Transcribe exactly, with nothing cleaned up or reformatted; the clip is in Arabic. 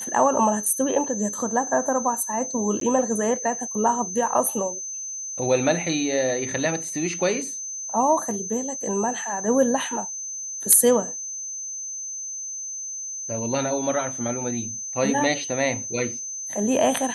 في الاول، امال هتستوي امتى؟ دي هتاخد لها ثلاثة اربعة ساعات، والقيمه الغذائيه بتاعتها كلها هتضيع اصلا. هو الملح ي- يخليها ما تستويش كويس؟ اه خلي بالك، الملح عدو اللحمه في السوى. لا والله انا اول مره اعرف المعلومه دي. طيب لا، ماشي تمام كويس. خليه اخر